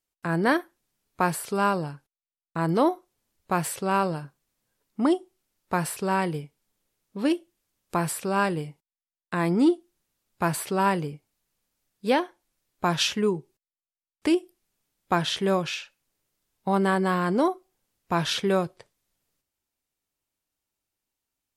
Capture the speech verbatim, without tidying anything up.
Она послала. Оно послало. Мы послали. Вы послали. Они послали. Я пошлю. Ты пошлешь. Он, она, оно пошлет.